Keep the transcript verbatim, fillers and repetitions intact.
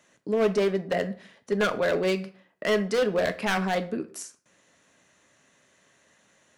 Lord David, then, did not wear a wig, and did wear cowhide boots.